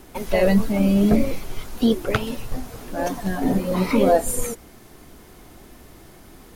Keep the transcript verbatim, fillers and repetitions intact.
seventeen. Deep breathe. Breath out and in. Yes.